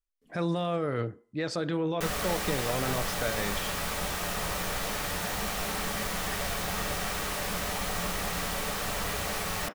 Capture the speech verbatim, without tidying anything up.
Hello. Yes, I do a lot of talking on and off stage.